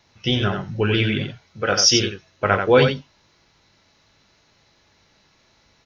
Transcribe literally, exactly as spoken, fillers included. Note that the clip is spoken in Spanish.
Argentina, Bolivia, Brasil, Paraguay.